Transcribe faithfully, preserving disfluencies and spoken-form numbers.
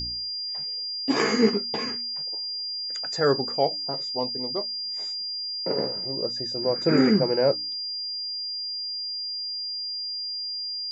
A terrible cough, that's one thing I've got. I see some artillery coming out.